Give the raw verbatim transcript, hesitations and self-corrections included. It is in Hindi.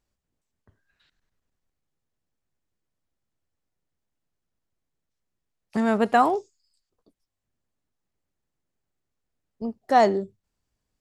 मैं बताऊं? कल।